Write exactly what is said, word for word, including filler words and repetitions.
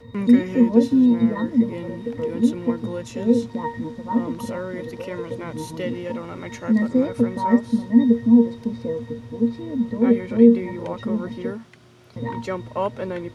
Okay, hey, this is Maverick again, doing some more glitches. Um, sorry if the camera's not steady, I don't have my tripod in my friend's house. Now here's what you do, you walk over here, you jump up, and then you